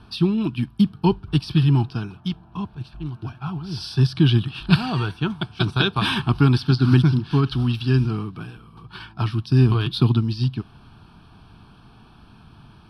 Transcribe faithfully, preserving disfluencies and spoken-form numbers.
Du hip-hop expérimental. Hip-hop expérimental. Ouais. Ah ouais. C'est ce que j'ai lu. Ah bah tiens, je ne savais pas. Un peu une espèce de melting pot où ils viennent euh, bah, euh, ajouter euh, ouais. toutes sortes de musique.